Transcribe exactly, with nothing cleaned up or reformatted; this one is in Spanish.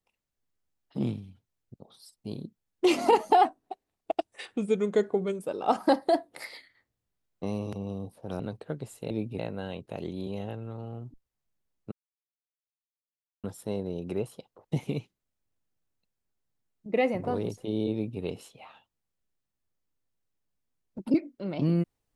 Mm, No sé. Usted nunca come ensalada. Eh, solo no creo que sea vegana italiano. No sé, de Grecia. Grecia, Voy a entonces. decir Grecia. ¿Qué? Mm, México.